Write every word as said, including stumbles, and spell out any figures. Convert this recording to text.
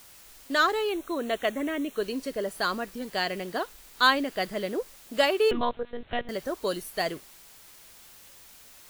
నారాయణ్కు ఉన్న కథనాన్ని కుదించగల సామర్థ్యం కారణంగా ఆయన కథలను గైడీ మౌపస్సంట్ కథలతో పోలిస్తారు.